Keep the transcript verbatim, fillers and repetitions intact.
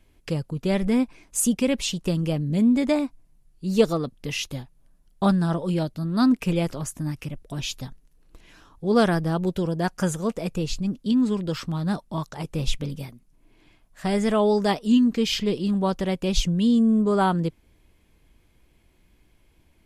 Көтерді, сикіріп шитенге мінді де, йығылып düşті. Аннары ұятыннан келет астына кіріп қашты. Ол арада бұ турыда қызғылт әтешнің ең зор дұшманы ақ әтеш білген. Хәзір ауылда ең күшлі, ең батыр әтеш мен болам деп